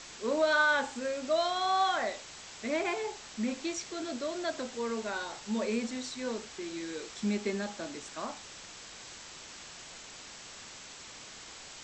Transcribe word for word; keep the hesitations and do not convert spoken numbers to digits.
うわー、すごい。えー、メキシコのどんなところがもう永住しようっていう決め手になったんですか？